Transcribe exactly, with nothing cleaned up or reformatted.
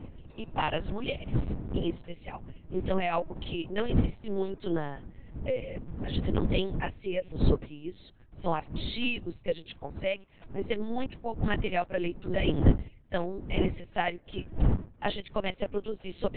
e para as mulheres, em especial. Então é algo que não existe muito na... É, a gente não tem acesso sobre isso, são artigos que a gente consegue, mas é muito pouco material para leitura ainda. Então é necessário que a gente comece a produzir sobre